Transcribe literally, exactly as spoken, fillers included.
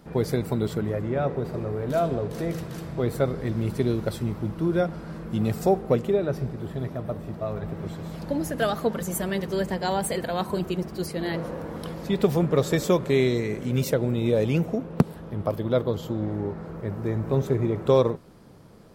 Puede ser el Fondo de Solidaridad, puede ser la U D E L A R, la U T E C, puede ser el Ministerio de Educación y Cultura, INEFOC, cualquiera de las instituciones que han participado en este proceso. ¿Cómo se trabajó precisamente? Tú destacabas el trabajo interinstitucional. Sí, esto fue un proceso que inicia con una idea del INJU, en particular con su de entonces director